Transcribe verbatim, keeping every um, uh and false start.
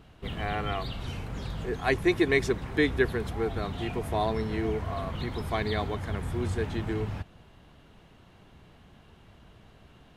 And um, I think it makes a big difference with um, people following you, uh, people finding out what kind of foods that you do.